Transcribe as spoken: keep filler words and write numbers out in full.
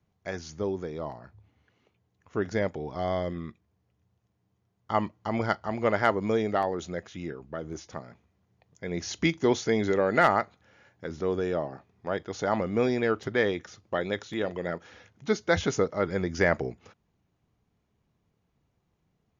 as though they are. For example, um, I'm I'm I'm going to have a million dollars next year by this time, and they speak those things that are not as though they are. Right? They'll say, I'm a millionaire today, 'cause by next year I'm going to have. Just that's just a, an example.